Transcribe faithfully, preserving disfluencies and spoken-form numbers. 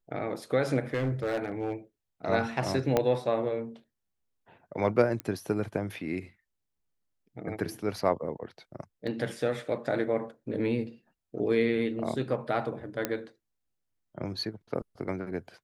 اه بس كويس انك فهمته يعني عموما. انا اه اه. حسيت الموضوع صعب أوي. امال بقى انترستيلر تعمل فيه ايه؟ آه. انترستيلر صعب قوي برضه اه. انترستيلر اتفرجت عليه برضه جميل، اه والموسيقى بتاعته بحبها جدا. الموسيقى بتاعته جامدة جدا.